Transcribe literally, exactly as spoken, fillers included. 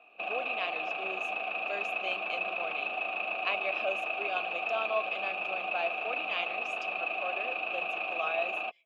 forty-niners news, first thing in the morning. I'm your host, Brianna McDonald, and I'm joined by forty-niners team reporter, Lindsay Polares,